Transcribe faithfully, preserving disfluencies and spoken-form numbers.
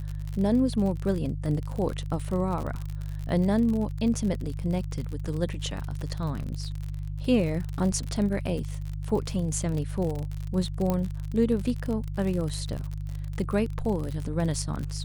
none was more brilliant than the court of Ferrara, and none more intimately connected with the literature of the times. Here, on September eighth, fourteen seventy-four, was born Ludovico Ariosto, the great poet of the Renaissance,